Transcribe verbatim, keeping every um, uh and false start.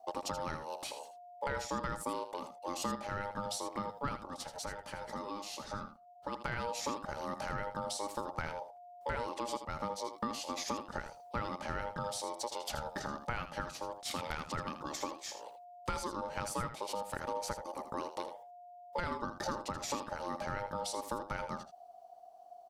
一个重要议题。大细胞疾病有时培养公司的外部厂商谈合约时候，会把税款由台湾公司负担，那也就是百分之二十的税款由台湾公司自己从口袋掏出前来交给国税局。但是我还是要提醒法律上面的规定，那如果扣缴税款由台湾公司负担呢？